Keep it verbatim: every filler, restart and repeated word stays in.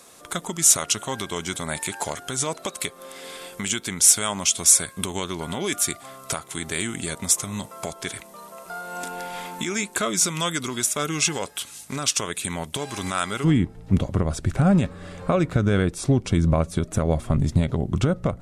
kako bi sačekao da dođe do neke korpe za otpadke. Međutim, sve ono što se dogodilo na ulici, takvu ideju jednostavno potire. Ili, kao i za mnoge druge stvari u životu, naš čovjek je imao dobru nameru i dobro vaspitanje, ali kada je već slučaj izbacio celofan iz njegovog džepa,